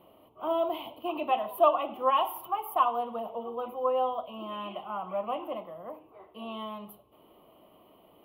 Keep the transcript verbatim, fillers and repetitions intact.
Um, it can't get better. So I dressed my salad with olive oil and um, red wine vinegar, and